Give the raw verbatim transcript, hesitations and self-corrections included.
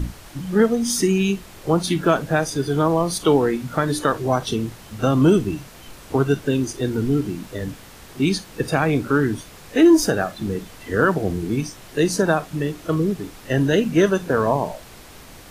really see, once you've gotten past this, there's not a lot of story, you kind of start watching the movie for the things in the movie. And these Italian crews, they didn't set out to make terrible movies. They set out to make a movie. And they give it their all.